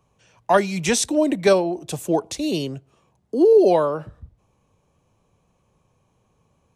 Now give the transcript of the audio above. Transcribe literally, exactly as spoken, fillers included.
Are you just going to go to fourteen, or